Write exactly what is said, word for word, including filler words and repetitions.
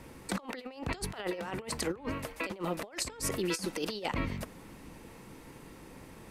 Complementos para elevar nuestro look. Tenemos bolsos y bisutería.